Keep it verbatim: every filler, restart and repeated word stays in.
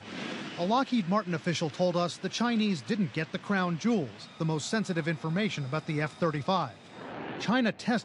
A Lockheed Martin official told us the Chinese didn't get the crown jewels, the most sensitive information about the F thirty-five. China tested